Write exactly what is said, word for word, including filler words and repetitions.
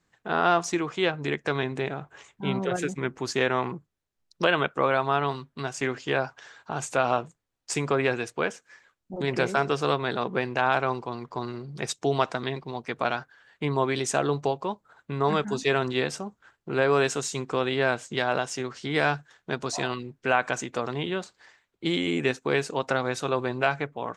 Ah, cirugía directamente. Ah, y Ah, entonces vale. me pusieron, bueno, me programaron una cirugía hasta cinco días después. Ok. Mientras tanto, solo me lo vendaron con, con espuma también, como que para inmovilizarlo un poco. No me Ajá. pusieron yeso. Luego de esos cinco días ya la cirugía, me pusieron placas y tornillos. Y después otra vez solo vendaje